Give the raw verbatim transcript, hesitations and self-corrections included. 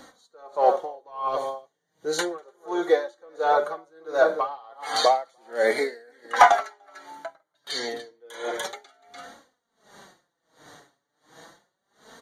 stuff all pulled off. This is where the flue gas comes out, comes into that box. The box is right here. And, uh,